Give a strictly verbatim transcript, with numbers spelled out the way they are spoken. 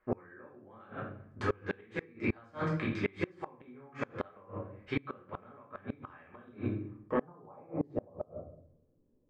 व्हडलो हुंवार धर्तरेच्या इतिहासांत कितलेशेच फावटी येवंक शकतालो ही कल्पना लोकांनी भायर मारली तेन्ना वायट दिसलें म्हाका.